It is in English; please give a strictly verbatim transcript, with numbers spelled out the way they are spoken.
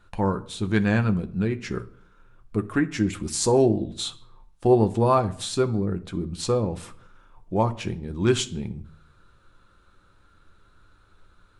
parts of inanimate nature, but creatures with souls, full of life similar to himself, watching and listening.